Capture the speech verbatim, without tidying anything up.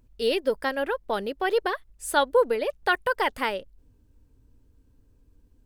ଏ ଦୋକାନର ପନିପରିବା ସବୁବେଳେ ତଟକା ଥାଏ!